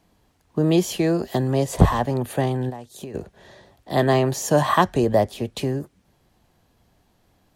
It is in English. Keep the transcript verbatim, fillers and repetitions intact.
We miss you and miss having a friend like you. And I am so happy that you two